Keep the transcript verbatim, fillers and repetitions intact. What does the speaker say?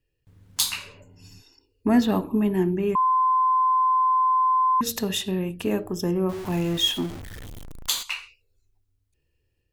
Mwezi wa kumi na mbili Kristo husherehekea kuzaliwa kwa Yesu.